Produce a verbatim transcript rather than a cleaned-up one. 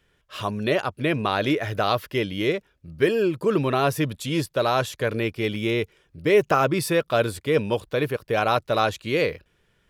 ہم نے اپنے مالی اہداف کے لیے بالکل مناسب چیز تلاش کرنے کے لیے بے تابی سے قرض کے مختلف اختیارات تلاش کیے۔